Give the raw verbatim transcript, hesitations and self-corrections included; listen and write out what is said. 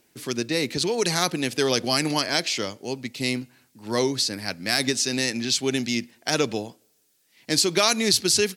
for the day. Because what would happen if they were like, well, I don't want extra? Well, it became gross and had maggots in it and just wouldn't be edible. And so God knew specifically